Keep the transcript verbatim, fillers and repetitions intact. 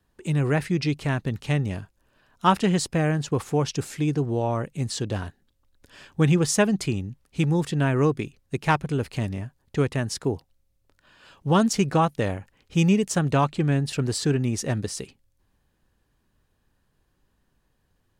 in a refugee camp in Kenya after his parents were forced to flee the war in Sudan. When he was seventeen, he moved to Nairobi, the capital of Kenya, to attend school. Once he got there, he needed some documents from the Sudanese embassy.